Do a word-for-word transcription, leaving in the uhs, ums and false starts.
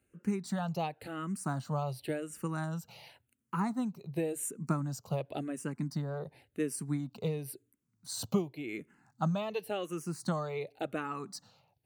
Patreon.com slash Ross Dresvelez. I think this bonus clip on my second tier this week is spooky. Amanda tells us a story about